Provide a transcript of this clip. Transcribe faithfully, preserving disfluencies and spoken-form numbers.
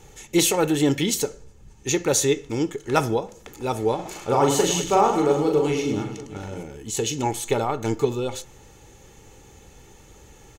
Et sur la deuxième piste, j'ai placé donc la voix. La voix. Alors, il ne s'agit pas de la voix d'origine. Hein. Euh, il s'agit dans ce cas-là d'un cover.